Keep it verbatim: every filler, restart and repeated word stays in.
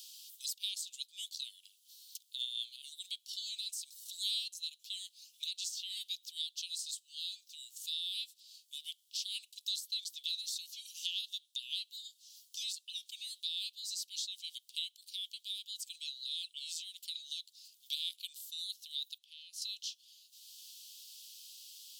this passage with new clarity. Um, and we're going to be pulling on some threads that appear not just here, but throughout Genesis one through five. We'll be trying to put those things together. So if you have a Bible, please open your Bibles, especially if you have a paper copy Bible. It's going to be a lot easier to kind of look back and forth throughout the passage.